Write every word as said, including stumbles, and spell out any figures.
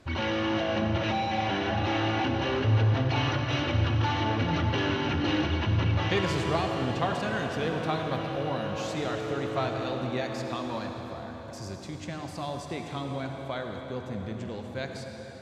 Hey, this is Rob from Guitar Center, and today we're talking about the Orange C R thirty-five L D X combo amplifier. This is a two-channel solid-state combo amplifier with built-in digital effects.